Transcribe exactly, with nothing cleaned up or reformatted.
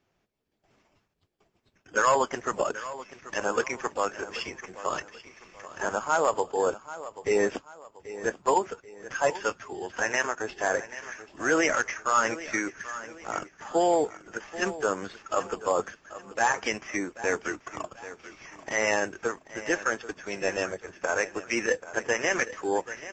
They're all looking for bugs, and they're looking for bugs that machines can find. And the high-level bullet is that both types of tools, dynamic or static, really are trying to uh, pull the symptoms of the bugs back into their root cause. And the, the difference between dynamic and static would be that a dynamic tool